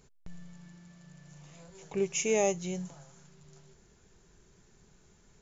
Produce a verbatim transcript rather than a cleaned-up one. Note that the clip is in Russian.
включи один